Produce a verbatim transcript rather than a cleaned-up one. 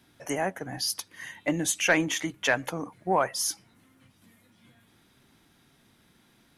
said the alchemist, in a strangely gentle voice.